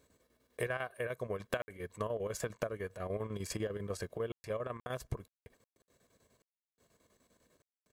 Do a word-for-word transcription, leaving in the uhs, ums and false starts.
era, era como el target, ¿no? O es el target aún y sigue habiendo secuelas y ahora más porque